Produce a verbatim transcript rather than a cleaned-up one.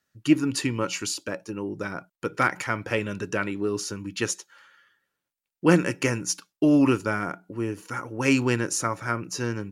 give them too much respect and all that. But that campaign under Danny Wilson, we just went against all of that with that away win at Southampton and